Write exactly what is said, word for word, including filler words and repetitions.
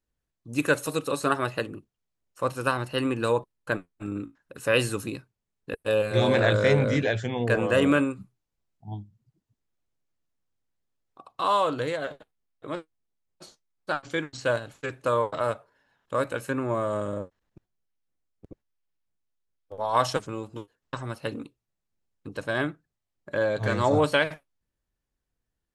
دي كانت فترة أصلا أحمد حلمي، فترة أحمد حلمي اللي هو كان في عزه فيها. اللي هو من ألفين دي ل آه ألفين و كان دايما، اه اللي هي مثلا ألفين وستة لغاية ألفين وعشرة ألفين واثنا عشر أحمد حلمي، أنت فاهم؟ آه كان ايوه هو فاهم. ساعتها